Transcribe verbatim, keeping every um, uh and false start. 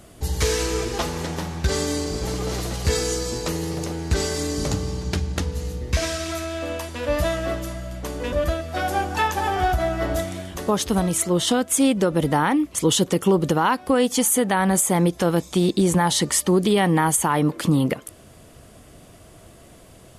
Poštovani slušaoci, dobar dan. Slušate Klub dva koji će se danas emitovati iz našeg studija na Sajmu knjiga.